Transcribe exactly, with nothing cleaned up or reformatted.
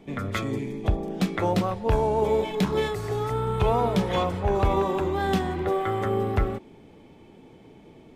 Com amor, com amor.